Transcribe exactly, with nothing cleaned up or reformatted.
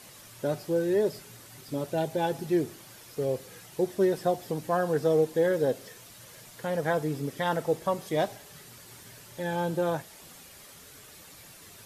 that's what it is. It's not that bad to do. So hopefully this helps some farmers out there that kind of have these mechanical pumps yet. And uh,